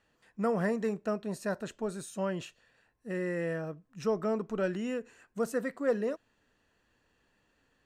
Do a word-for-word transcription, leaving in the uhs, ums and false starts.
não rendem tanto em certas posições, é, jogando por ali. Você vê que o elenco